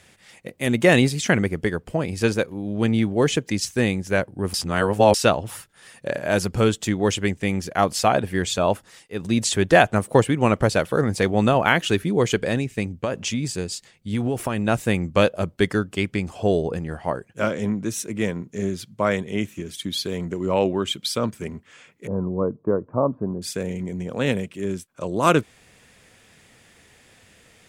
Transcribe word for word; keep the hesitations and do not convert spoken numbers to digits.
And again, he's, he's trying to make a bigger point. He says that when you worship these things that revolve self, as opposed to worshiping things outside of yourself, it leads to a death. Now, of course, we'd want to press that further and say, well, no, actually, if you worship anything but Jesus, you will find nothing but a bigger gaping hole in your heart. Uh, and this, again, is by an atheist who's saying that we all worship something. And what Derek Thompson is saying in The Atlantic is a lot of